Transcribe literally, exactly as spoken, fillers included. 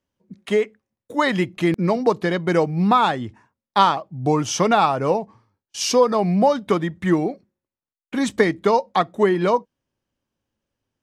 che quelli che non voterebbero mai a Bolsonaro sono molto di più rispetto a quello